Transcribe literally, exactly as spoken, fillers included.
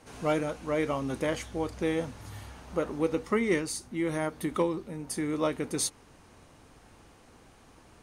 right at, right on the dashboard there. But with the Prius, you have to go into like a display